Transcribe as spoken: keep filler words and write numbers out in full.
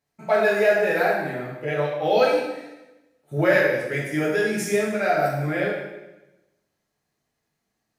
un par de días del año, pero hoy, jueves veintidós de diciembre a las nueve